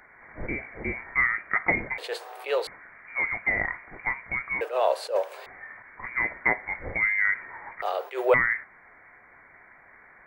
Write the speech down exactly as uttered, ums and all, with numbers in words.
It just feels at all, so uh, do what